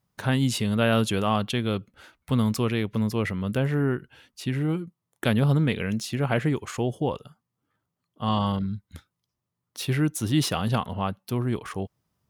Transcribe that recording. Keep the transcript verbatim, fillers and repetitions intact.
看疫情，大家都觉得啊，这个不能做，这个不能做什么，但是其实感觉好像每个人其实还是有收获的。嗯，其实仔细想一想的话，都是有收获。